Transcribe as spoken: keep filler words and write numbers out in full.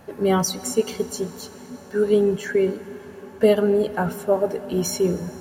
mais un succès critique, Burning Tree, permit à Ford et C E